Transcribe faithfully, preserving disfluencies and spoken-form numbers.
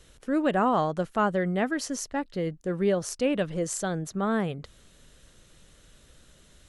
Through it all, the father never suspected the real state of his son's mind.